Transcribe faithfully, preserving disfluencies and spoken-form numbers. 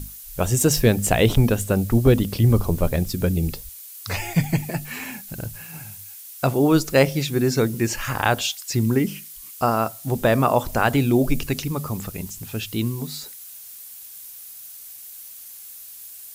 Was ist das für ein Zeichen, dass dann Dubai die Klimakonferenz übernimmt? Auf Oberösterreichisch würde ich sagen, das hatscht ziemlich. Äh, wobei man auch da die Logik der Klimakonferenzen verstehen muss.